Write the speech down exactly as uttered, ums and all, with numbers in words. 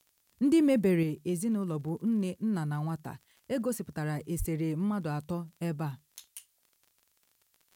Ndị mebere ezinụlọ bụ nne, nna na nwata. E gosipụtara esere mmadụ atọ ebe a.